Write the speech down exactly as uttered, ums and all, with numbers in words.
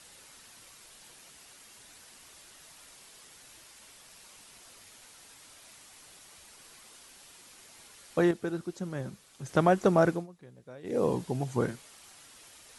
Oye, pero escúchame, ¿está mal tomar como que en la calle o cómo fue?